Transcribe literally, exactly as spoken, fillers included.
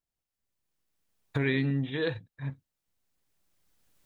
Cringe.